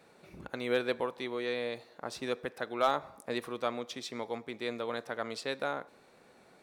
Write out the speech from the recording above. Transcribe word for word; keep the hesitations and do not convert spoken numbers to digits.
A nivel deportivo ha sido espectacular, he disfrutado muchísimo compitiendo con esta camiseta.